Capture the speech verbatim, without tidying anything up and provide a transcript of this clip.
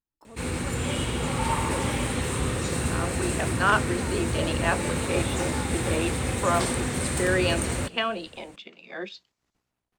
Uh, we have not received any applications to date from experienced county engineers.